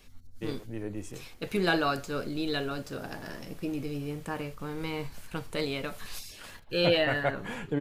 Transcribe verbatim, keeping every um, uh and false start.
Sì, mm. direi di sì. È più l'alloggio, lì l'alloggio è, quindi devi diventare come me frontaliero. E,